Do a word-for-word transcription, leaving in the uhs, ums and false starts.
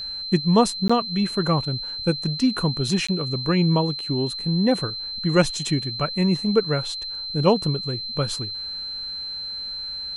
It must not be forgotten that the decomposition of the brain molecules can never be restituted by anything but rest, and ultimately by sleep.